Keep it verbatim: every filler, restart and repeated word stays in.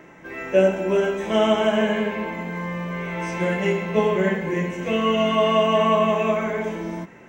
that when man's turning covered with scars,